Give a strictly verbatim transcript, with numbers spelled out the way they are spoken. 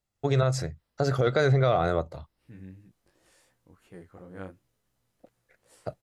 보긴 하지. 사실 거기까지 생각을 안 해봤다. 음, 오케이. 그러면